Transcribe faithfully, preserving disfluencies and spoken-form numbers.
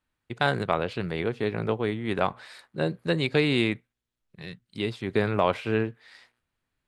没办法的事，每个学生都会遇到。那那你可以，呃，也许跟老师